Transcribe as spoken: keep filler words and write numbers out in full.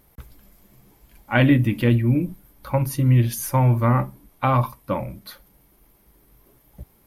Allée des Cailloux, trente-six mille cent vingt Ardentes